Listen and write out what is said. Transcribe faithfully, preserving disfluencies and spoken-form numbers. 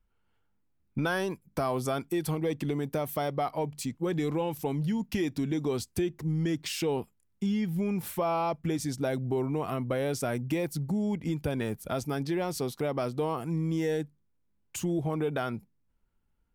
nine thousand eight hundred kilometer fibre optic wey dey run from U K to Lagos take make sure even far places like Borno and Bayelsa get good internet, as Nigerian subscribers don near two hundred and